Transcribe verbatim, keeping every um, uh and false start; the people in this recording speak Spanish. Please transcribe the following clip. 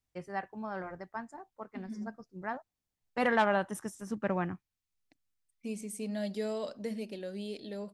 ese dar como dolor de panza porque no uh-huh. estás acostumbrado, pero la verdad es que está súper bueno. Sí, sí, sí, no, yo desde que lo vi, luego